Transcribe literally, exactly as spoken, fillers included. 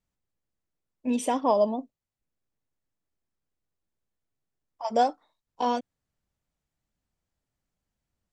你想好了吗？好的，啊、